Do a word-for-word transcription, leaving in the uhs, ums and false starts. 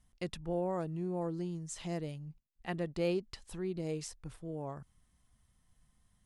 It bore a New Orleans heading and a date three days before.